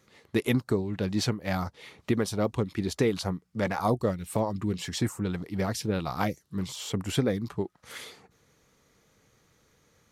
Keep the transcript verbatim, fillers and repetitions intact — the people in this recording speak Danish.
the end goal, der ligesom er det, man sætter op på en piedestal, som hvad der er afgørende for, om du er en succesfuld iværksætter eller ej, men som du selv er inde på.